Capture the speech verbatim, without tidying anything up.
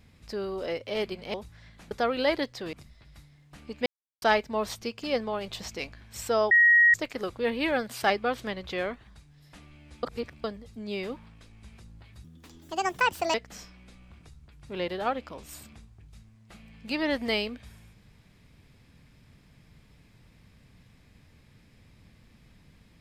to uh, add in Excel that are related to it. It makes the site more sticky and more interesting. So let's take a look. We're here on Sidebars Manager. Click on New. And then on Type, select Related Articles. Give it a name.